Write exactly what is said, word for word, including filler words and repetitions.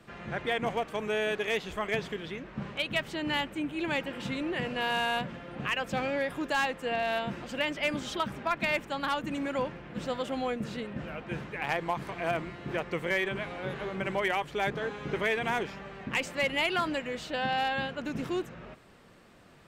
Heb jij nog wat van de, de races van Rens kunnen zien? Ik heb zijn uh, tien kilometer gezien en uh, ja, dat zag er weer goed uit. Uh, als Rens eenmaal zijn slag te pakken heeft, dan houdt hij niet meer op. Dus dat was wel mooi om te zien. Ja, dus, hij mag um, ja, tevreden, uh, met een mooie afsluiter, tevreden naar huis. Hij is de tweede Nederlander, dus uh, dat doet hij goed.